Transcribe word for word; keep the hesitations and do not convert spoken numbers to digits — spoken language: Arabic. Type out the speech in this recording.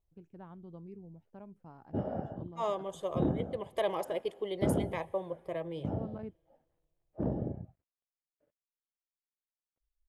راجل كده عنده ضمير ومحترم، فاكيد ما شاء الله اه هتبقى ما شاء كويسه. الله، انت محترمة اصلا، اكيد كل الناس اللي انت عارفاهم اه محترمين. والله.